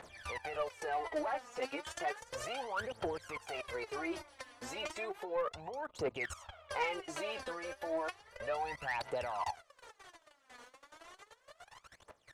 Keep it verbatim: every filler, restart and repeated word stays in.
If it'll sell less tickets, text Z one to four six eight three three, Z two for more tickets, and Z three for no impact at all.